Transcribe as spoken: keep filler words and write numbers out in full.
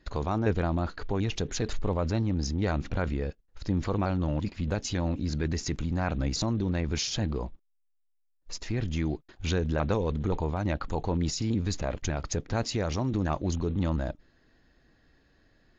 w ramach K P O jeszcze przed wprowadzeniem zmian w prawie, w tym formalną likwidacją Izby Dyscyplinarnej Sądu Najwyższego. Stwierdził, że dla do odblokowania K P O komisji wystarczy akceptacja rządu na uzgodnione